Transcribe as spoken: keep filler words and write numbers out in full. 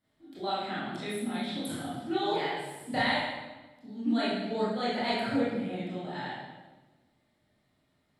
Bloodhound is Nigel Tufnell. Yes. That, like, war, like, I couldn't handle that.